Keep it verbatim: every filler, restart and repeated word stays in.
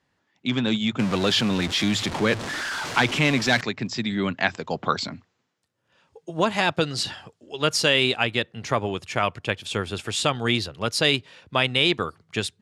even though you can volitionally choose to quit, I can't exactly consider you an ethical person. What happens, let's say I get in trouble with Child Protective Services for some reason. Let's say my neighbor just